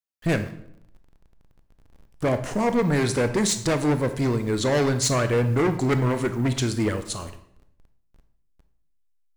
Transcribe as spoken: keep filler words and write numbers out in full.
him. The problem is that this devil of a feeling is all inside and no glimmer of it reaches the outside.